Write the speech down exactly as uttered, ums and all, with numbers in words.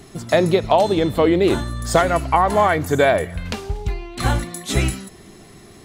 and get all the info you need. Sign up online today.